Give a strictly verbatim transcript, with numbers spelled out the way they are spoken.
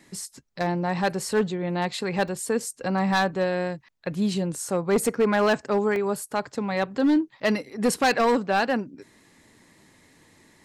and I had a surgery, and I actually had a cyst, and I had uh, adhesions. So basically my left ovary was stuck to my abdomen. And despite all of that, and